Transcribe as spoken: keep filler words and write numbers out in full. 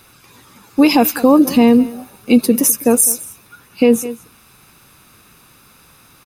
We have called him in to discuss his